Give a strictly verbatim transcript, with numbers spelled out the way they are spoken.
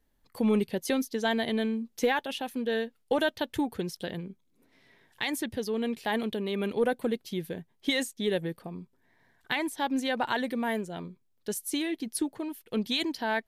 KommunikationsdesignerInnen, Theaterschaffende oder Tattoo-KünstlerInnen. Einzelpersonen, Kleinunternehmen oder Kollektive. Hier ist jeder willkommen. Eins haben sie aber alle gemeinsam. Das Ziel, die Zukunft und jeden Tag